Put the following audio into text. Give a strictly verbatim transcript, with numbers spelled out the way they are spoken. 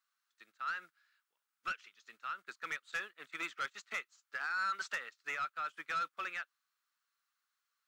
Just in time, well, virtually just in time, because coming up soon, M T V's Greatest Hits. Down the stairs to the archives we go, pulling out